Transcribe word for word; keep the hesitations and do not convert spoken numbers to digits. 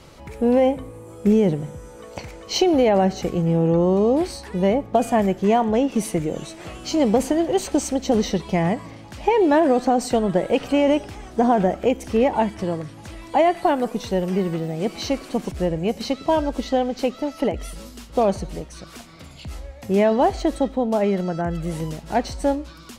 ve yirmi. Şimdi yavaşça iniyoruz ve basendeki yanmayı hissediyoruz. Şimdi basenin üst kısmı çalışırken hemen rotasyonu da ekleyerek daha da etkiyi arttıralım. Ayak parmak uçlarım birbirine yapışık, topuklarım yapışık, parmak uçlarımı çektim, flex, dorsiflexion. Yavaşça topuğumu ayırmadan dizimi açtım